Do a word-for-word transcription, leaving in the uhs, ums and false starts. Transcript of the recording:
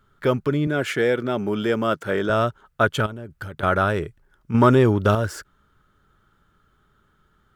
કંપનીના શેરના મૂલ્યમાં થયેલા અચાનક ઘટાડાએ મને ઉદાસ